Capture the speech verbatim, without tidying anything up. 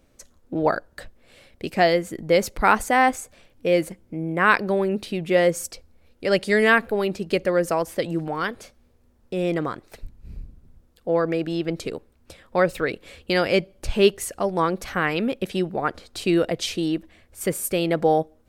work, because this process is not going to just, you're like, you're not going to get the results that you want in a month, or maybe even two or three. You know, it takes a long time if you want to achieve sustainable